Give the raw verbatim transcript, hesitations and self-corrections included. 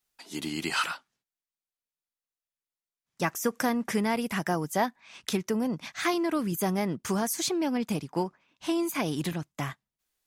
이리 이리 하라. 약속한 그날이 다가오자 길동은 하인으로 위장한 부하 수십 명을 데리고 해인사에 이르렀다.